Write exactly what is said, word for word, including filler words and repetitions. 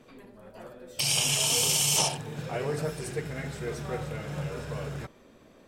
I always have to stick an extra espresso in there as well.